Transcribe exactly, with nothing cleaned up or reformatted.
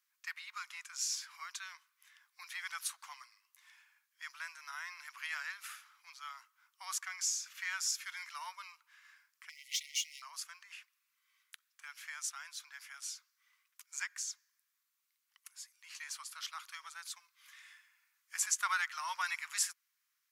Der Bibel geht es heute und wie wir dazu kommen. Wir blenden ein Hebräer elf, unser Ausgangsvers für den Glauben, kennen wir wahrscheinlich schon auswendig. Der Vers eins und der Vers sechs. Ich lese aus der Schlachterübersetzung. Es ist aber der Glaube eine gewisse